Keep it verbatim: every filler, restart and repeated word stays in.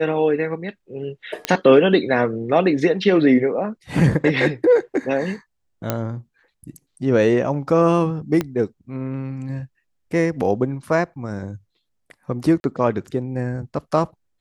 Thế thôi, thế không biết ừ, sắp tới nó định làm nó định diễn chiêu gì nữa. Thì, đấy. Ờ, như vậy ông có biết được ừm, cái bộ binh pháp mà hôm trước tôi coi được trên ờ, top top